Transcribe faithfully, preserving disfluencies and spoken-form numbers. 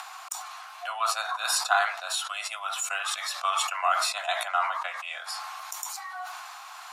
It was at this time that Swayze was first exposed to Marxian economic ideas.